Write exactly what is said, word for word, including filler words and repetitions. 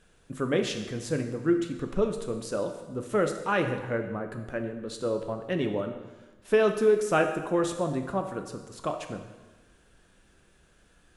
Information concerning the route he proposed to himself, the first I had heard my companion bestow upon anyone, failed to excite the corresponding confidence of the Scotchman.